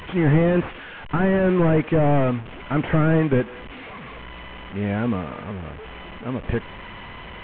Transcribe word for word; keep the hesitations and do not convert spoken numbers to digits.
in your hands. I am like, um, I'm trying, but yeah, I'm a, I'm a, I'm a pick.